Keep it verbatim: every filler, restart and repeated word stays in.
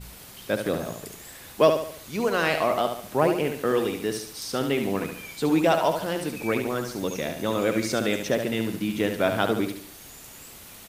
That's really healthy. Well, you and I are up bright and early this Sunday morning, so we got all kinds of great lines to look at. Y'all know every Sunday I'm checking in with D Js about how the week's